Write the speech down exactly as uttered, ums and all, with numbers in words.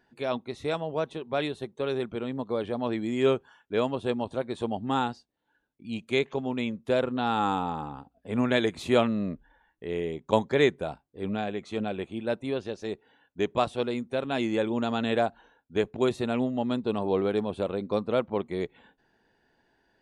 que aunque seamos varios sectores del peronismo que vayamos divididos, le vamos a demostrar que somos más y que es como una interna en una elección eh, concreta, en una elección legislativa se hace de paso la interna y de alguna manera después en algún momento nos volveremos a reencontrar porque